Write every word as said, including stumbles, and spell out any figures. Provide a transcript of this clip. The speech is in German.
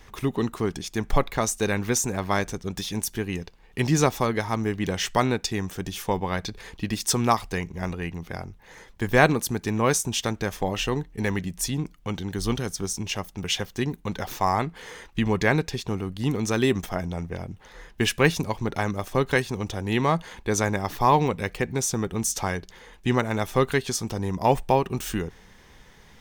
Klug und kultig, den Podcast, der dein Wissen erweitert und dich inspiriert. In dieser Folge haben wir wieder spannende Themen für dich vorbereitet, die dich zum Nachdenken anregen werden. Wir werden uns mit dem neuesten Stand der Forschung in der Medizin und in Gesundheitswissenschaften beschäftigen und erfahren, wie moderne Technologien unser Leben verändern werden. Wir sprechen auch mit einem erfolgreichen Unternehmer, der seine Erfahrungen und Erkenntnisse mit uns teilt, wie man ein erfolgreiches Unternehmen aufbaut und führt.